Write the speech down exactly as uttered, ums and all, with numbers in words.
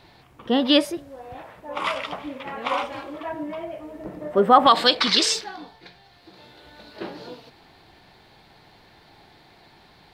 Quem disse? Foi vovó, foi que disse?